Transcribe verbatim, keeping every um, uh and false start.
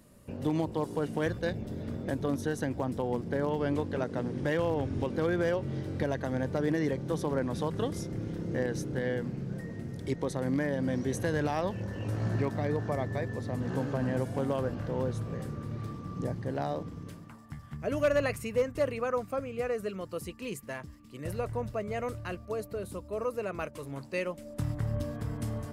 de un motor pues fuerte. Entonces en cuanto volteo, vengo que la veo, volteo y veo que la camioneta viene directo sobre nosotros, este, y pues a mí me, me embiste de lado, yo caigo para acá y pues a mi compañero pues lo aventó este, de aquel lado. Al lugar del accidente arribaron familiares del motociclista, quienes lo acompañaron al puesto de socorros de la Marcos Montero.